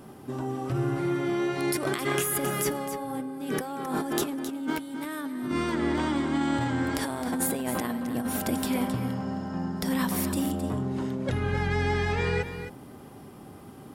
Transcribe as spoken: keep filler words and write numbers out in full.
تو عکس تو نگاه که میبینم تازه یادم میافته که تو رفتی.